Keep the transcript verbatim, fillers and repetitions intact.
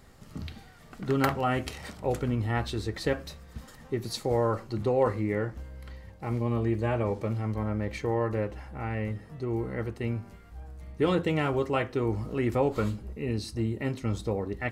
Do not like opening hatches, except if it's for the door here. I'm gonna leave that open. I'm gonna make sure that I do everything. The only thing I would like to leave open is the entrance door, the